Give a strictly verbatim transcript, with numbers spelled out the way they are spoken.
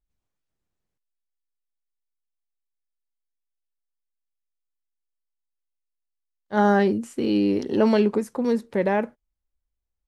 Ay, sí, lo maluco es como esperar